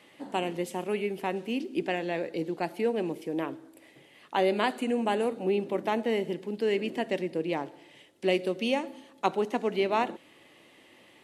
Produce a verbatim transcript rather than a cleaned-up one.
para el desarrollo infantil y para la educación emocional. Además, tiene un valor muy importante desde el punto de vista territorial. Playtopía apuesta por llevar